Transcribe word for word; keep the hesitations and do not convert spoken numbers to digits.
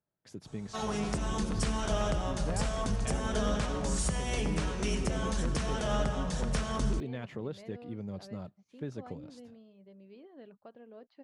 that's being completely naturalistic, even though it's not physicalist.